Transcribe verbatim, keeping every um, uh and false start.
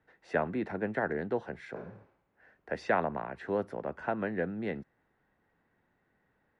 想必他跟这儿的人都很熟。他下了马车，走到看门人面